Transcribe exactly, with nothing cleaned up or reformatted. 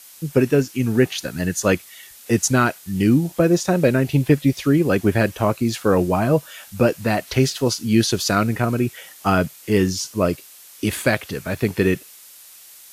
but it does enrich them. And it's like, it's not new by this time, by nineteen fifty-three, like we've had talkies for a while, but that tasteful use of sound in comedy uh, is like effective. I think that it